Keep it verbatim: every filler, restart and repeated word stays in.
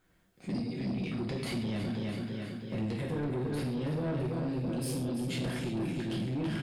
الجهودات في النيابة. الدكاترة الجهود في النيابة بيكون الرسم مش داخلي كبير